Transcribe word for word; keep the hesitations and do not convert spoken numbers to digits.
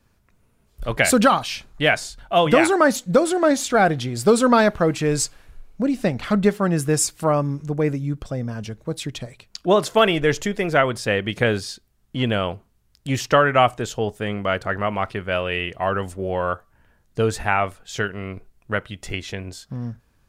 Okay. So Josh. Yes. Oh, yeah. Those are my those are my strategies. Those are my approaches. What do you think? How different is this from the way that you play Magic? What's your take? Well, it's funny. There's two things I would say because, you know, you started off this whole thing by talking about Machiavelli, Art of War. Those have certain reputations. Mm.